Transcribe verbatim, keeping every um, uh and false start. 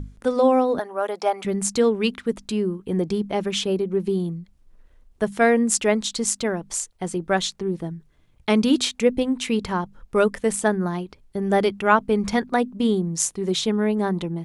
The laurel and rhododendron still reeked with dew in the deep ever-shaded ravine. The ferns drenched his stirrups as he brushed through them, and each dripping treetop broke the sunlight and let it drop in tent-like beams through the shimmering undermist.